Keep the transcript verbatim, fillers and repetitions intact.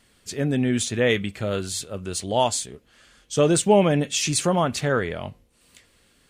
It's in the news today because of this lawsuit. So this woman, she's from Ontario,